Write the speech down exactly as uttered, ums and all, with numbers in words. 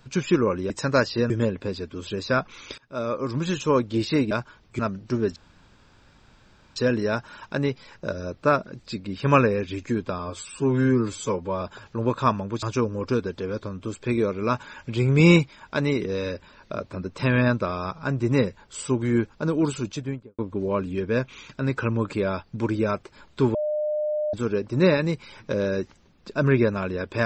줍실로리 찬다시 비멜 페이지 두스레샤 어 rum시초 기셰가 남 두베 젤리아 아니 다 지기 히말라야 리규다 수율 소바 롱바카 망부 자조 모저데 데베톤 두스페기어라 링미 아니 단데 테멘다 안디네 수규 아니 우르수 지dun게 그 월예베 아니 칼모키아 부리앗 두 조레 디네 아니 아메리카나리아